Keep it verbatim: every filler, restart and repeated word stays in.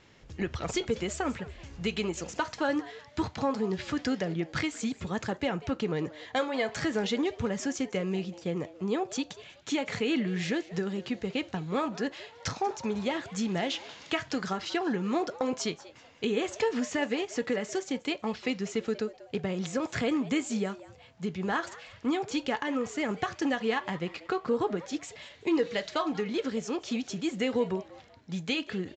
Le principe était simple, dégainer son smartphone pour prendre une photo d'un lieu précis pour attraper un Pokémon. Un moyen très ingénieux pour la société américaine Niantic qui a créé le jeu de récupérer pas moins de trente milliards d'images cartographiant le monde entier. Et est-ce que vous savez ce que la société en fait de ces photos? Eh ben, ils entraînent des I A. Début mars, Niantic a annoncé un partenariat avec Coco Robotics, une plateforme de livraison qui utilise des robots. L'idée est que